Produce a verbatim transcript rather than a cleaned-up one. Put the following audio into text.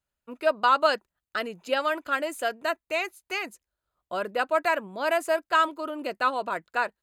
सामक्यो बाबत आनी जेवण खाणूय सद्दां तेंच तेंच. अर्द्या पोटार मरसर काम करून घेता हो भाटकार.